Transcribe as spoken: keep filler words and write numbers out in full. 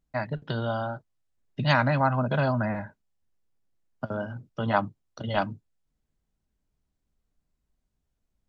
À, tiếp từ ờ, tiếng Hàn ấy, hoan hôn là kết hôn không nè. Ờ, tôi nhầm, tôi nhầm.